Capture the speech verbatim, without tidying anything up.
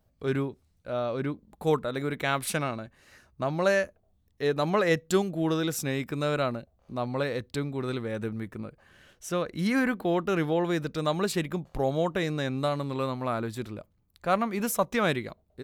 ഒരു ഒരു കോട്ട് അല്ലെങ്കിൽ ഒരു ക്യാപ്ഷനാണ്, നമ്മളെ നമ്മൾ ഏറ്റവും കൂടുതൽ സ്നേഹിക്കുന്നവരാണ് നമ്മളെ ഏറ്റവും കൂടുതൽ വേദനിപ്പിക്കുന്നത്. സോ ഈ ഒരു കോട്ട് റിവോൾവ് ചെയ്തിട്ട് നമ്മൾ ശരിക്കും പ്രൊമോട്ട് ചെയ്യുന്ന എന്താണെന്നുള്ളത് നമ്മൾ ആലോചിച്ചിട്ടില്ല. കാരണം ഇത് സത്യമായിരിക്കാം,